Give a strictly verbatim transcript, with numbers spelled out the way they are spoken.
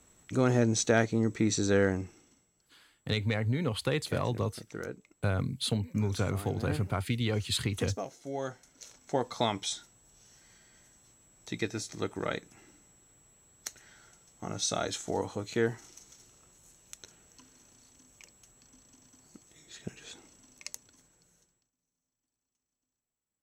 going ahead and stacking your pieces there. And, en ik merk nu nog steeds wel dat um, soms moeten wij bijvoorbeeld even een paar video's schieten. It's about four, four clumps to get this to look right on a size four hook here.